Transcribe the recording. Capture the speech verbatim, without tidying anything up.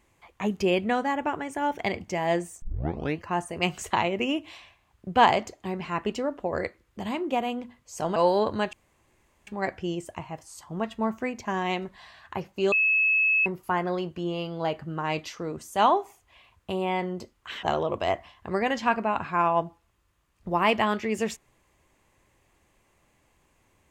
I did know that about myself, and it does really cause some anxiety, but I'm happy to report that I'm getting so much, so much more at peace. I have so much more free time. I feel I'm finally being like my true self, and that a little bit. And we're going to talk about how, why boundaries are